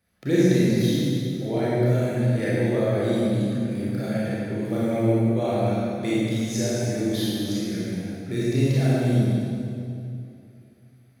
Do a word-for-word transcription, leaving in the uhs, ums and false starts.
Pulezidenti owa Uganda yalowa abayimbi mu Uganda oluvannyuma lw'okuba nga beddizza eby'obusuubuzi byonna. Pulezidenti Amin